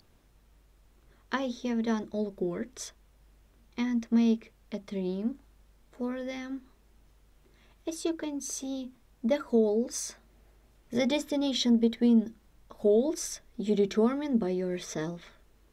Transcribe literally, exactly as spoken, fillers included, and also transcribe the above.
I have done all cords and make a trim for them. As you can see, the holes, the destination between holes you determine by yourself.